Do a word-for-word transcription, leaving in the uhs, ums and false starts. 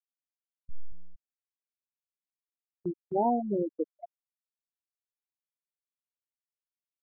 Теплая музыка.